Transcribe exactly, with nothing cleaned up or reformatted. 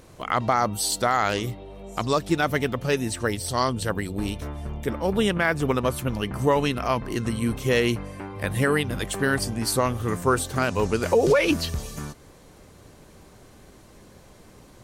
I'm Bob Stye. I'm lucky enough I get to play these great songs every week. Can only imagine what it must have been like growing up in the U K and hearing and experiencing these songs for the first time over there. Oh, wait!